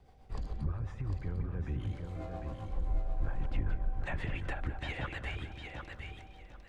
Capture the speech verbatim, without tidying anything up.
Brassé au cœur de l'abbaye, Maldieu, la véritable pierre d'abbaye, pierre d'abbaye.